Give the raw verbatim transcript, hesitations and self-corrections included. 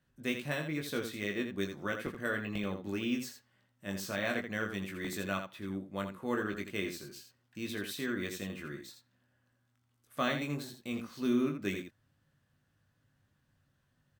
They can be associated with retroperitoneal bleeds and sciatic nerve injuries in up to one quarter of the cases. These are serious injuries. Findings include the